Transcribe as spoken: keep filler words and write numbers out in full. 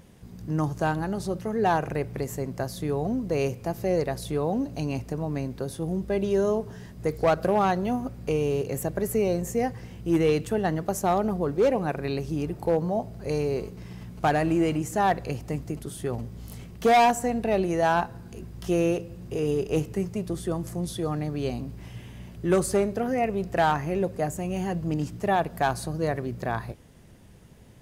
nos dan a nosotros la representación de esta federación en este momento. Eso es un periodo de cuatro años, eh, esa presidencia, y de hecho el año pasado nos volvieron a reelegir como eh, para liderizar esta institución. ¿Qué hace en realidad que eh, esta institución funcione bien? Los centros de arbitraje lo que hacen es administrar casos de arbitraje.